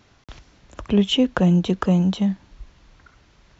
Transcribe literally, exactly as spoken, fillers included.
включи кэнди кэнди